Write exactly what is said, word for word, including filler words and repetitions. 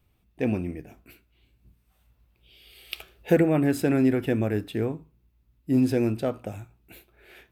때문입니다. 헤르만 헤세는 이렇게 말했지요. 인생은 짧다.